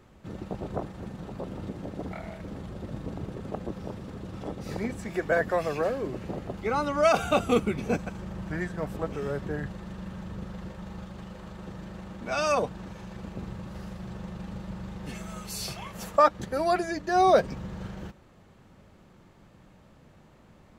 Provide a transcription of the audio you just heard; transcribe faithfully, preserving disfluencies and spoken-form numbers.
Alright. He needs to get back on the road. Get on the road! Then he's gonna flip it right there. No! Fuck, dude, what is he doing?